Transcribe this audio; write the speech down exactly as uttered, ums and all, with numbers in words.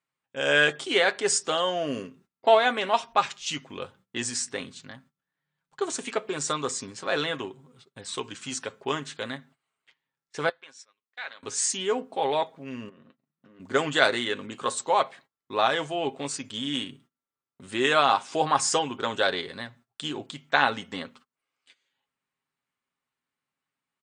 é, que é a questão: qual é a menor partícula existente, né? Porque você fica pensando assim, você vai lendo sobre física quântica, né? Você vai pensando, caramba, se eu coloco um, um grão de areia no microscópio, lá eu vou conseguir ver a formação do grão de areia, né? O que o que está ali dentro.